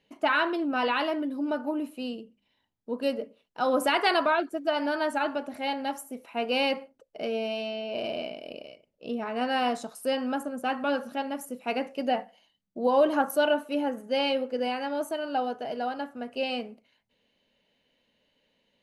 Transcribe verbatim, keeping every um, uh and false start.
التعامل مع العالم اللي هم جولي فيه وكده. او ساعات انا بقعد تصدق ان انا ساعات بتخيل نفسي في حاجات، إيه يعني انا شخصيا مثلا ساعات بقعد اتخيل نفسي في حاجات كده، واقول هتصرف فيها ازاي وكده. يعني أنا مثلا لو لو انا في مكان